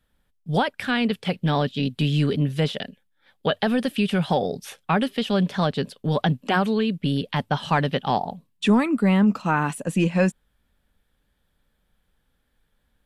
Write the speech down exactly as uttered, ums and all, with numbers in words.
What kind of technology do you envision? Whatever the future holds, artificial intelligence will undoubtedly be at the heart of it all. Join Graham Class as he hosts